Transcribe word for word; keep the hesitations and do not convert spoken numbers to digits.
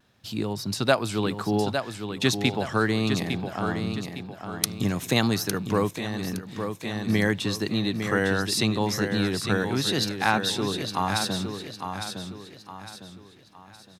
heals, and so that was really cool. So that was really just cool. people hurting, just people and, hurting, um, just people hurting. You know, families that are broken, and that are broken, marriages that needed prayer, singles that needed prayer. It was just absolutely awesome, awesome, awesome.